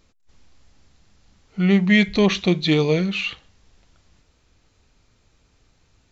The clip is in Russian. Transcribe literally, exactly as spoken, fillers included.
люби то что делаешь